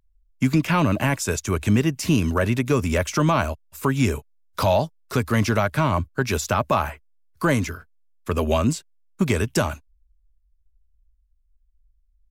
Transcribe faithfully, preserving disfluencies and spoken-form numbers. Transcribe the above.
You can count on access to a committed team ready to go the extra mile for you. Call, click Grainger dot com, or just stop by. Grainger, for the ones who get it done.